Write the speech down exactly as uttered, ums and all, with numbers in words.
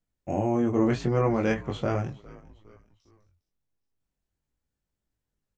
Oh, yo creo que sí me lo merezco, ¿sabes?